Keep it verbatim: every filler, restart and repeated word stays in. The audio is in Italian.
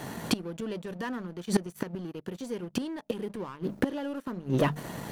Giulia e Giordano hanno deciso di stabilire precise routine e rituali per la loro famiglia.